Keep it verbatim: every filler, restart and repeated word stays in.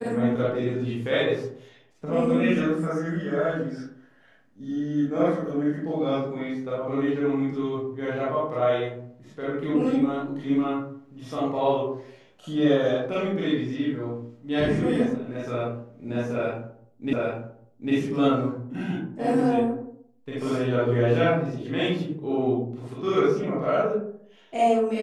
vai entrar período de férias, estava planejando fazer viagens. E, nossa, eu tô muito empolgado com isso, tava planejando muito viajar pra praia. Espero que o clima, o clima de São Paulo, que é tão imprevisível, me ajude nessa, nessa, nessa, nessa- nesse plano. E você, Aham. tem planejado viajar recentemente? Ou pro futuro, assim, uma parada? É, o